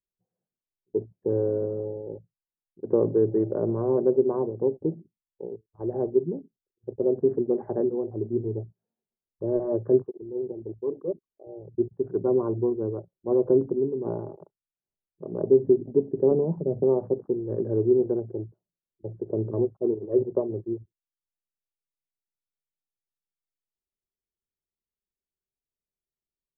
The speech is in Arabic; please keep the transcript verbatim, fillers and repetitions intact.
بت... بت... بيبقى معاها نازل معاها بطاطس وعليها جبنة، وطبعا فلفل ده الحراق اللي هو الهالبينو ده. ده أكلته منهم جنب البرجر. آه، دي بتفرق بقى مع البرجر بقى. مرة أكلت منه ما ما قدرتش، جبت كمان واحد عشان أحط في ال- الهالبينو اللي أنا أكلته. بس كان طعمه حلو، العيش بتاعه نضيف.